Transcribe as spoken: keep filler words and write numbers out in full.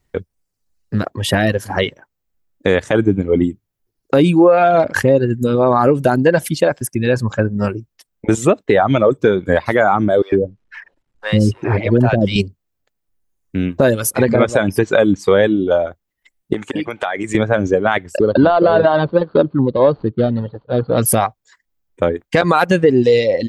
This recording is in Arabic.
لا مش عارف الحقيقة. آه، خالد بن الوليد. ايوه خالد بن الوليد معروف، ده عندنا في شارع في اسكندريه اسمه خالد بن الوليد. بالظبط يا عم، انا قلت حاجه عامه قوي كده. ماشي ماشي حاجة يبقى انت متعادلين. مم. طيب اسالك انت انا بقى. مثلا تسال سؤال آه، يمكن يكون تعجيزي مثلا زي اللي انا عجزته لك من لا لا شويه. لا انا اسالك سؤال في المتوسط يعني، مش هسالك سؤال صعب. طيب. كم عدد ال-